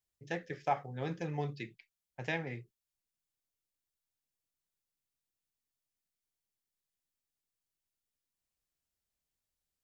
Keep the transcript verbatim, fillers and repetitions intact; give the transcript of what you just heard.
محتاج تفتحه لو انت المنتج، هتعمل ايه؟